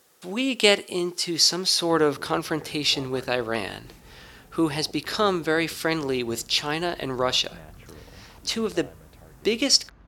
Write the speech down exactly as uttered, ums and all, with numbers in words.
we get into some sort of confrontation with Iran, who has become very friendly with China and Russia, two of the biggest